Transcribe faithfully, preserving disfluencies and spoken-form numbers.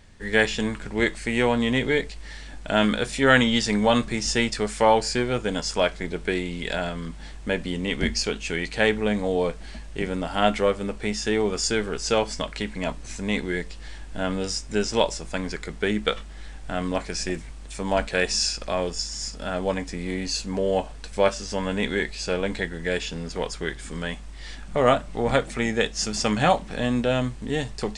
aggregation could work for you on your network. Um, if you're only using one P C to a file server, then it's likely to be um, maybe your network switch or your cabling, or even the hard drive in the P C, or the server itself's not keeping up with the network. Um, there's there's lots of things it could be, but um, like I said, for my case, I was uh, wanting to use more devices on the network, so link aggregation is what's worked for me. Alright, well hopefully that's of some help, and um, yeah, talk to you